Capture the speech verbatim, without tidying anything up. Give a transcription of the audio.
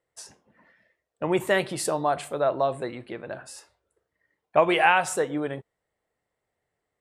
And we thank you so much for that love that you've given us. God, we ask that you would